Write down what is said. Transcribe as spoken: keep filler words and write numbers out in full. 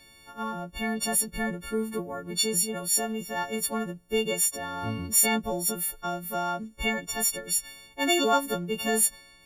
Uh, parent tested, parent approved award, which is, you know, seventy thousand, it's one of the biggest um, samples of, of um, parent testers. And they love them because